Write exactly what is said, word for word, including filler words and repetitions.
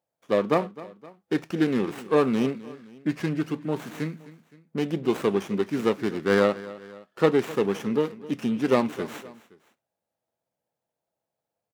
etkileniyoruz. Örneğin üçüncü Tutmosis'in Megiddo Savaşı'ndaki zaferi veya Kadeş Savaşı'nda ikinci Ramses.